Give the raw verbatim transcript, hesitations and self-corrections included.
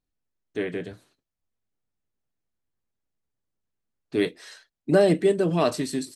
对对对对，那一边的话，其实